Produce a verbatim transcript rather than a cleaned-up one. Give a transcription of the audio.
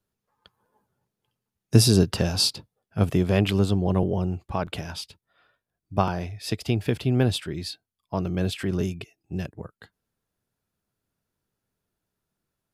This is a test of the Evangelism one oh one podcast by sixteen fifteen Ministries on the Ministry League Network.